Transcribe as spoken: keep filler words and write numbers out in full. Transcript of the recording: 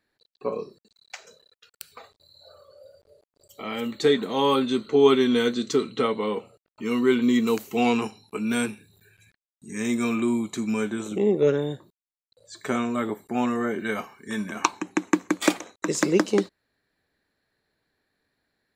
Pause. Alright, take the oil and just pour it in there. I just took the top off. You don't really need no funnel or nothing. You ain't gonna lose too much. This is, you go down. It's kind of like a funnel right there, in there. It's leaking.